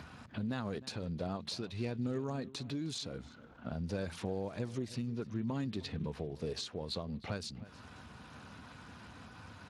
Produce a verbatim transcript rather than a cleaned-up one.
And now it turned out that he had no right to do so, and therefore everything that reminded him of all this was unpleasant.